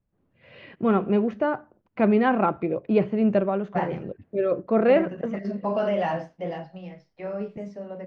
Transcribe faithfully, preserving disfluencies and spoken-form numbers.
Bueno, me gusta caminar rápido y hacer intervalos Vale, corriendo, pero pues correr, entonces eres un poco de las, de las mías. Yo hice solo de